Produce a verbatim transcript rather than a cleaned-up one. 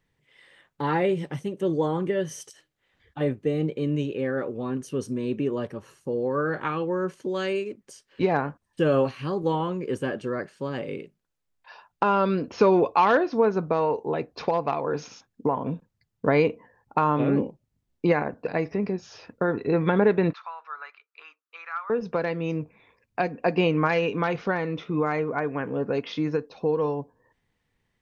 I I think the longest I've been in the air at once was maybe like a four hour flight. Yeah. So how long is that direct flight? Um, so ours was about like twelve hours long, right? Um, Oh, yeah, I think it's, or it might have been twelve or like eight, eight hours, but I mean, a- again, my my friend who I I went with, like she's a total